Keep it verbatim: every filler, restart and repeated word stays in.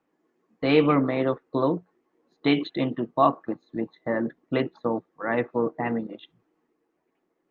They were made of cloth, stitched into pockets which held clips of rifle ammunition.